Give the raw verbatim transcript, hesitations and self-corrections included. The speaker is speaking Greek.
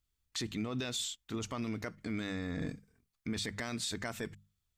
ξεκινώντας τέλος πάντων με, με, με σεκάνς σε κάθε